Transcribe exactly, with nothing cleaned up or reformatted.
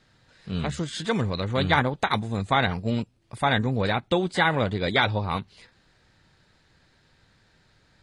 他说是这么说的，说亚洲大部分发展工发展中国家都加入了这个亚投行。